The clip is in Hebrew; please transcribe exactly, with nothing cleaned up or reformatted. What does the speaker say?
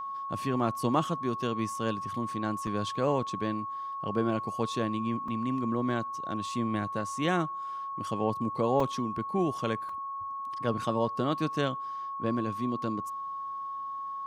הפירמה הצומחת ביותר בישראל לתכנון פיננסי והשקעות, שבין הרבה מהלקוחות שנמנים גם לא מעט אנשים מהתעשייה, מחברות מוכרות שהונפקו, חלק גם מחברות קטנות יותר, והם מלווים אותם בצ...